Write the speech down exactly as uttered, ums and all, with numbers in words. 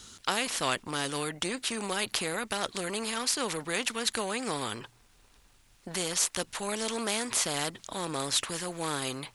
I thought, my Lord Duke, you might care about learning how Silverbridge was going on." This the poor little man said, almost with a whine.